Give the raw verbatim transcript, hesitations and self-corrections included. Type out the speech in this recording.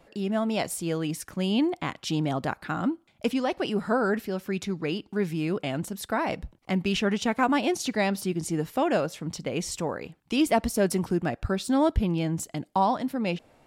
Email me at cialiseclean at gmail dot com. If you like what you heard, feel free to rate, review, and subscribe. And be sure to check out my Instagram so you can see the photos from today's story. These episodes include my personal opinions, and all information